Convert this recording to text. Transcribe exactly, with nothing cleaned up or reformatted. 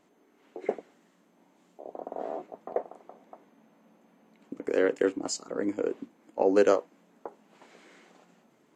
Look there, there's my soldering hood, all lit up.